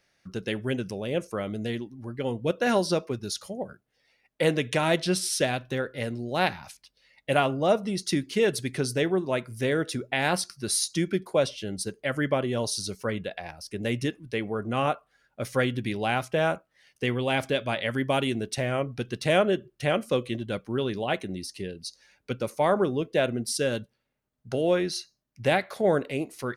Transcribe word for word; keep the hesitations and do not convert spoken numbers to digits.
that they rented the land from, and they were going, what the hell's up with this corn? And the guy just sat there and laughed. And I love these two kids because they were like there to ask the stupid questions that everybody else is afraid to ask. And they did, they were not afraid to be laughed at. They were laughed at by everybody in the town, but the town, town folk ended up really liking these kids. But the farmer looked at him and said, boys, that corn ain't for